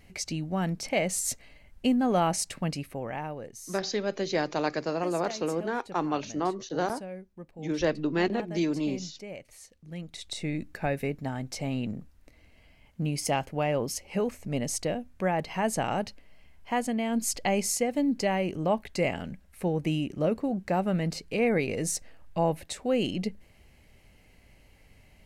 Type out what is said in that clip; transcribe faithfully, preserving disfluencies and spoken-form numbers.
sixty-one tests in the last twenty-four hours. Va ser batejat a la Catedral de Barcelona amb els noms de Josep Domènec Dionís. Deaths linked to COVID nineteen. New South Wales Health Minister Brad Hazzard has announced a seven-day lockdown for the local government areas of Tweed